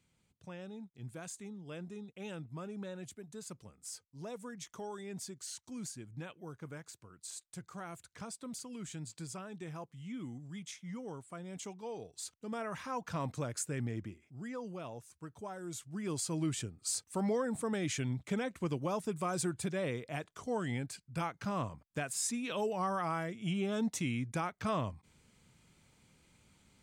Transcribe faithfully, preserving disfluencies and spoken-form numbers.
planning, investing, lending, and money management disciplines. Leverage Corient's exclusive network of experts to craft custom solutions designed to help you reach your financial goals, no matter how complex they may be. Real wealth requires real solutions. For more information, connect with a wealth advisor today at corient dot com. That's C O R I E N T dot com.